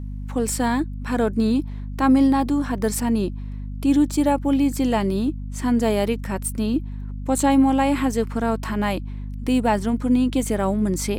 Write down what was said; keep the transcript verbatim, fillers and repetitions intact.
फल्सआ भारतनि तामिलनाडु हादोरसानि तिरुचिरापल्ली जिल्लानि सानजायारि घाट्सनि पचाइमलाई हाजोफोराव थानाय दैबाज्रुमफोरनि गेजेराव मोनसे।